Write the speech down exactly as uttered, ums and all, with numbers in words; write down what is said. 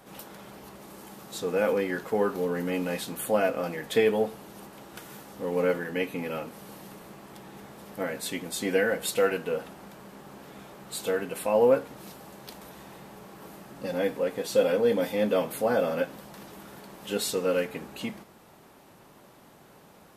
So that way your cord will remain nice and flat on your table or whatever you're making it on. Alright, so you can see there I've started to started to follow it, and I, like I said, I lay my hand down flat on it just so that I can keep